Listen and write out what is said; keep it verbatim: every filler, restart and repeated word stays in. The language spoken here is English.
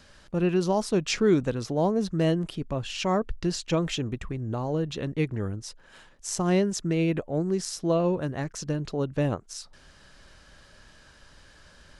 But it is also true that as long as men keep a sharp disjunction between knowledge and ignorance, science made only slow and accidental advance.